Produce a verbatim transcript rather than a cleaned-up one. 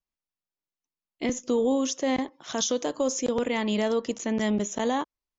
Ez dugu uste jasotako zigorrean iradokitzen den bezala